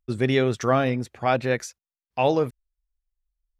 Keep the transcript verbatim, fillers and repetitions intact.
videos, drawings, projects, all of